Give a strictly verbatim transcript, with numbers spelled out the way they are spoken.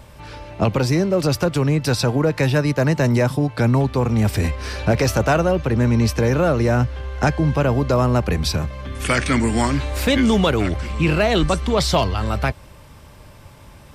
El president dels Estats Units assegura que ja ha dit a Netanyahu que no ho torni a fer. Aquesta tarda, el primer ministre israelià ha comparegut davant la premsa. Fet número u. Israel va actuar sol en l'atac